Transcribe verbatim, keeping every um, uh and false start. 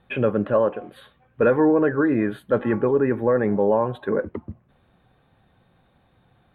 of intelligence, but everyone agrees that the ability of learning belongs to it.